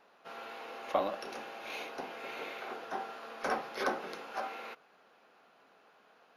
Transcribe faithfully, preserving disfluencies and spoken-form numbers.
Fala.